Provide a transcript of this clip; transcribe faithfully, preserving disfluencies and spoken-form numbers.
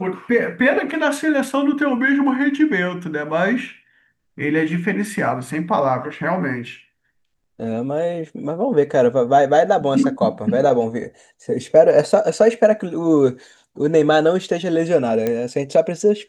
Pô, pe- Pena que na seleção não tem o mesmo rendimento, né? Mas ele é diferenciado, sem palavras, realmente. É, mas, mas vamos ver, cara. Vai, vai dar bom essa Copa. Vai dar bom ver. Eu espero, é só, é só esperar que o, o Neymar não esteja lesionado. A gente só precisa